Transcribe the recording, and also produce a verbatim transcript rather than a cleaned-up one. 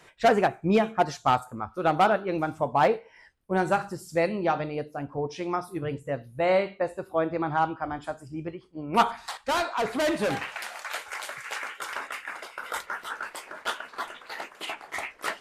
Scheißegal, mir hat es Spaß gemacht. So, dann war das irgendwann vorbei. Und dann sagte Sven, ja, wenn du jetzt dein Coaching machst, übrigens der weltbeste Freund, den man haben kann, mein Schatz, ich liebe dich. Danke, als Svenchen.